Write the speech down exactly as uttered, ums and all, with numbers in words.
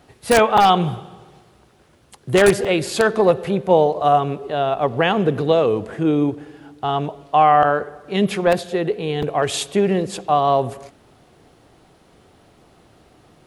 So um, there's a circle of people um, uh, around the globe who um, are interested and are students of